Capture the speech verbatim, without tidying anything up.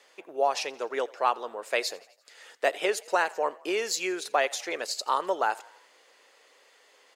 washing the real problem we're facing. That his platform is used by extremists on the left